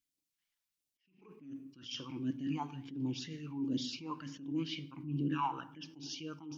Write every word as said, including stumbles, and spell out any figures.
Subprojectes sobre material d'informació i divulgació que serveixin per millorar la prestació dels